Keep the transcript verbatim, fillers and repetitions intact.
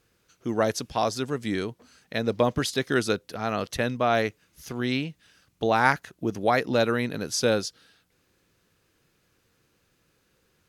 who writes a positive review. And the bumper sticker is a, I don't know, ten by three, black with white lettering, and it says,